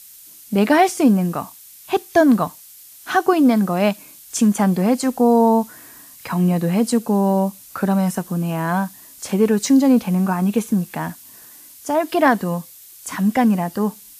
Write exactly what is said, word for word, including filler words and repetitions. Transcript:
내가 할 수 있는 거, 했던 거, 하고 있는 거에 칭찬도 해주고 격려도 해주고 그러면서 보내야 제대로 충전이 되는 거 아니겠습니까? 짧게라도 잠깐이라도